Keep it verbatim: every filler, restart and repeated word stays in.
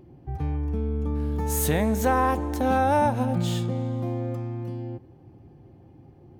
Things I touch